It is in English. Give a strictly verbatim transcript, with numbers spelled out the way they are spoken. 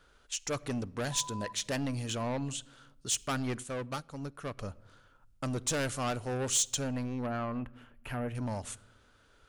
Struck in the breast and extending his arms, the Spaniard fell back on the crupper, and the terrified horse, turning round, carried him off.